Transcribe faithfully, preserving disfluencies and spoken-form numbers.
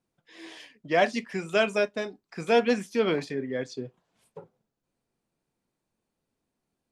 Gerçi kızlar zaten kızlar biraz istiyor böyle şeyleri gerçi.